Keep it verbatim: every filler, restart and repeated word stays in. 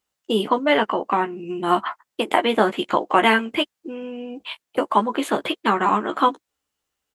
Thì không biết là cậu còn, ờ hiện tại bây giờ thì cậu có đang thích, ưm, kiểu, có một cái sở thích nào đó nữa không?